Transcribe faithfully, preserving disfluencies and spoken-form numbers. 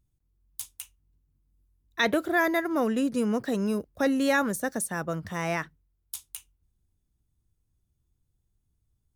A duk ranar Maulidi mukan yi kwalliya mu saka sabon kaya.